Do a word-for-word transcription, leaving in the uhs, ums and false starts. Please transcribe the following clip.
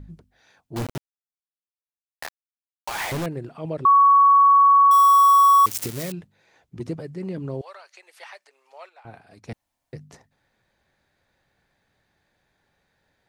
واحيانا القمر اكتمال بتبقى الدنيا منوره كأن في حد مولع كاسات.